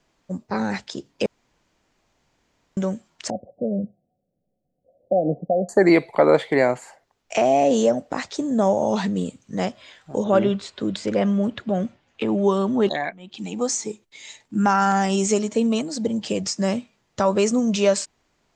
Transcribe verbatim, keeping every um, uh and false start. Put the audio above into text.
Um parque, eu sabe por quê? É, nesse caso seria por causa das crianças. É, e é um parque enorme, né? O Uhum. Hollywood Studios, ele é muito bom. Eu amo ele É, também, que nem você. Mas ele tem menos brinquedos, né? Talvez num dia